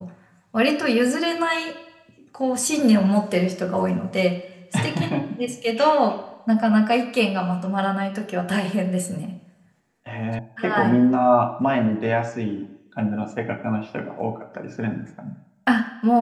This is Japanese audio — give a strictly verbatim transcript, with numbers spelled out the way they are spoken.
割と譲れない、こう、信念を持ってる人が多いので、素敵なんですけど、なかなか意見がまとまらないときは大変ですね。へえ、結構みはい。んな前に出やすい感じの性格の人が多かったりするんですかね。あ、もう